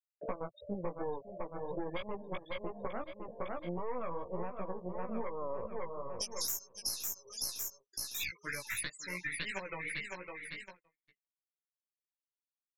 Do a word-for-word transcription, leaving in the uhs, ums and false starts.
sur leur façon de vivre dans le vivre dans le vivre.